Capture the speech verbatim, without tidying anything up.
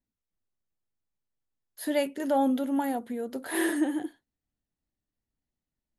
Sürekli dondurma yapıyorduk.